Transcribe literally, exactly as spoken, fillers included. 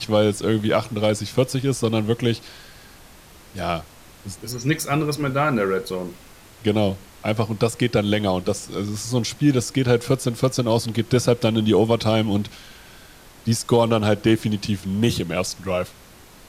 weil es irgendwie achtunddreißig vierzig ist, sondern wirklich, ja. Es, es ist nichts anderes mehr da in der Red Zone. Genau, einfach, und das geht dann länger. Und das, also es ist so ein Spiel, das geht halt vierzehn vierzehn aus und geht deshalb dann in die Overtime, und die scoren dann halt definitiv nicht im ersten Drive.